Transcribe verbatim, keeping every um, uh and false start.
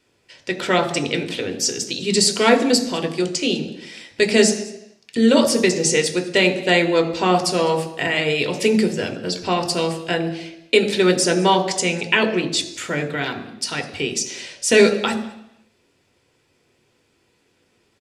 the crafting influencers, that you describe them as part of your team, because lots of businesses would think they were part of a, or think of them as part of an influencer marketing outreach program type piece. So I